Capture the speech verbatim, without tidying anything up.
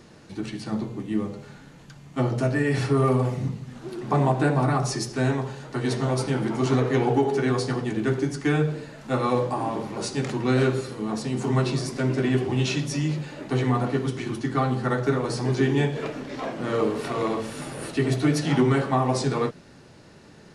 Můžete přijít se na to podívat. Tady pan Maté má rád systém, takže jsme vlastně vytvořili takový logo, který je vlastně hodně didaktické a vlastně tohle je vlastně informační systém, který je v Koněšicích, takže má taky jako spíš rustikální charakter, ale samozřejmě v, v těch historických domech má vlastně daleko